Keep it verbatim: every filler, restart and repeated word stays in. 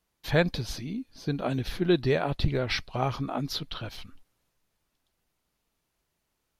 Fantasy sind eine Fülle derartiger Sprachen anzutreffen.